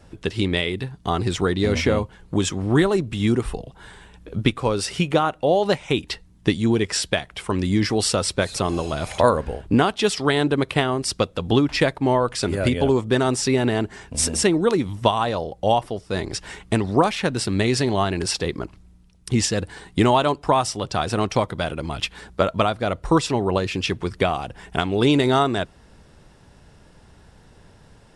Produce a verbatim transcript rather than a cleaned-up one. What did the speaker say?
that he made on his radio mm-hmm. show was really beautiful because he got all the hate that you would expect from the usual suspects on the left. Horrible. Not just random accounts, but the blue check marks and yeah, the people yeah. who have been on C N N mm-hmm. s- saying really vile, awful things. And Rush had this amazing line in his statement. He said, you know, I don't proselytize. I don't talk about it much, but but I've got a personal relationship with God, and I'm leaning on that.